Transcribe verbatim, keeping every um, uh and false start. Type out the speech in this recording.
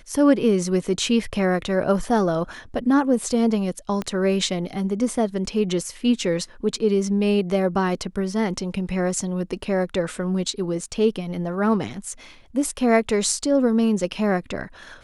So it is with the chief character Othello, but notwithstanding its alteration and the disadvantageous features which it is made thereby to present in comparison with the character from which it was taken in the romance, this character still remains a character,